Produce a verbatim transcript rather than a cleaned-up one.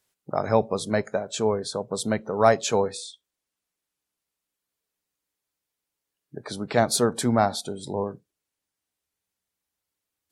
God, help us make that choice. Help us make the right choice. Because we can't serve two masters, Lord.